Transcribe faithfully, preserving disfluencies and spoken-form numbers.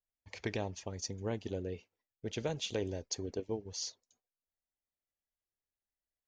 Jack began fighting regularly, which eventually led to a divorce.